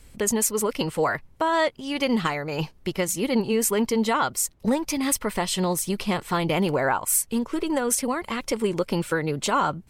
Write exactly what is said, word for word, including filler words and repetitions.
business was looking for. But you didn't hire me because you didn't use LinkedIn Jobs. LinkedIn has professionals you can't find anywhere else, including those who aren't actively looking for a new job,